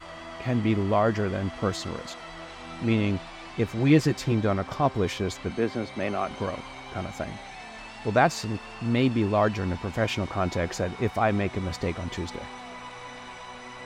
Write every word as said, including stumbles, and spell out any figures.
can be larger than personal risk. Meaning, if we as a team don't accomplish this, the business may not grow, kind of thing. Well, that's maybe larger in the professional context than if I make a mistake on Tuesday.